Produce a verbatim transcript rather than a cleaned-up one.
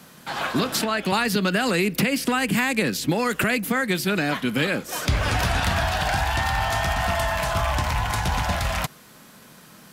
Looks like Liza Minnelli, tastes like haggis. More Craig Ferguson after this.